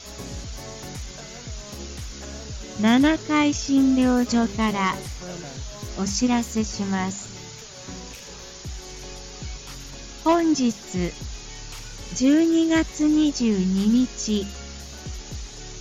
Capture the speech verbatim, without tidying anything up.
ななかい診療所からお知らせします。本日じゅうにがつにじゅうににち